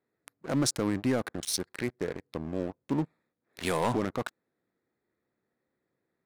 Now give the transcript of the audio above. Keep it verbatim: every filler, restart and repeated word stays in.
M S Taudin diagnostiset kriteerit on muuttunut. Joo. Vuonna